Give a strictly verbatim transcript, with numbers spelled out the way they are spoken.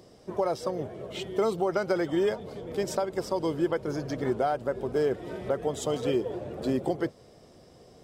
Um coração transbordante de alegria, que a gente sabe que essa rodovia vai trazer dignidade, vai poder dar condições de, de competir.